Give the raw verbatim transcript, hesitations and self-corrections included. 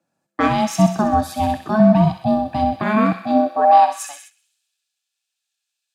Parece como si el conde intentara imponerse.